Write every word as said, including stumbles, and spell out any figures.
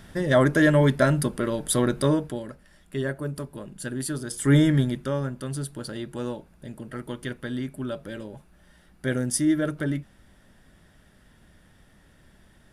Eh, ahorita ya no voy tanto, pero sobre todo por que ya cuento con servicios de streaming y todo, entonces pues ahí puedo encontrar cualquier película, pero pero en sí ver películas